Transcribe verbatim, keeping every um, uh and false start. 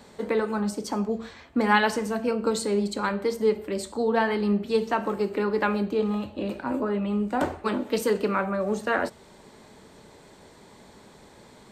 El pelo con este champú me da la sensación que os he dicho antes de frescura, de limpieza, porque creo que también tiene eh, algo de menta, bueno, que es el que más me gusta.